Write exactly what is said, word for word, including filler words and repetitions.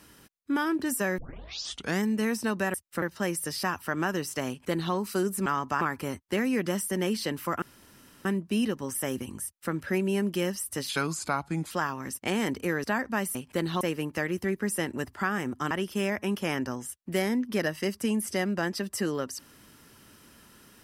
Mom deserves, and there's no better for place to shop for Mother's Day than Whole Foods Mall by Market. They're your destination for unbeatable savings, from premium gifts to show-stopping flowers and era. Start by saying, then saving thirty-three percent with Prime on body care and candles. Then get a fifteen-stem bunch of tulips